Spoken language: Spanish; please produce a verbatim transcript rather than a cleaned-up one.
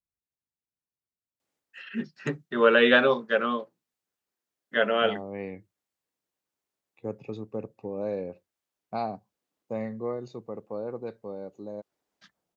Igual ahí ganó, ganó, ganó A algo. ver, ¿qué otro superpoder? Ah, tengo el superpoder de poder leer.